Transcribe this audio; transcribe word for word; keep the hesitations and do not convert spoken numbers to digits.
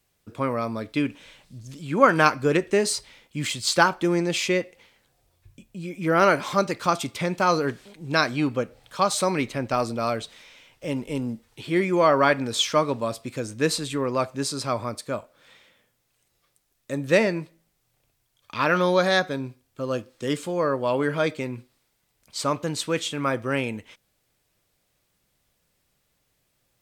The point where I'm like, dude, you are not good at this. You should stop doing this shit. You're on a hunt that costs you ten thousand dollars, or not you, but cost somebody ten thousand dollars. And, and here you are riding the struggle bus because this is your luck. This is how hunts go. And then, I don't know what happened, but like day four, while we were hiking, something switched in my brain.